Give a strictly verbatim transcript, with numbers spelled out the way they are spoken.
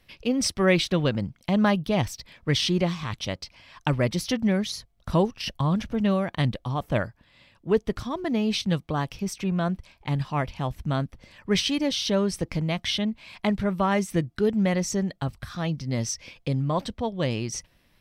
Inspirational Women, and my guest, Rashida Hatchett, a registered nurse, coach, entrepreneur, and author. With the combination of Black History Month and Heart Health Month, Rashida shows the connection and provides the good medicine of kindness in multiple ways